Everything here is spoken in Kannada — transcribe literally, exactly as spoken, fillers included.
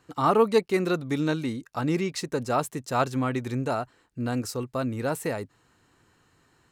ಆರೋಗ್ಯ ಕೇಂದ್ರದ್ ಬಿಲ್ನಲ್ಲಿ ಅನಿರೀಕ್ಷಿತ ಜಾಸ್ತಿ ಚಾರ್ಜ್ ಮಾಡಿದ್ರಿಂದ ನಂಗ್ ಸ್ವಲ್ಪ ನಿರಾಸೆ ಆಯ್ತ್.